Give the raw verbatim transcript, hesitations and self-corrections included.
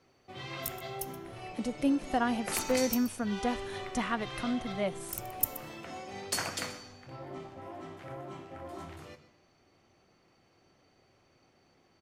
And to think that I have spared him from death, to have it come to this.